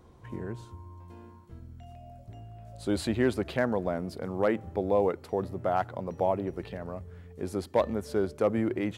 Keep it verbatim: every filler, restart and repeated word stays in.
appears. So you see here's the camera lens, and right below it towards the back on the body of the camera is this button that says W H